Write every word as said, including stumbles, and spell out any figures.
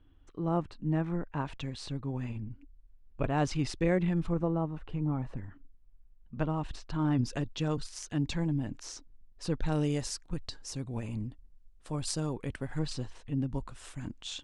loved never after Sir Gawain, but as he spared him for the love of King Arthur. But oft times at jousts and tournaments Sir Pelleas quit Sir Gawain, for so it rehearseth in the book of French.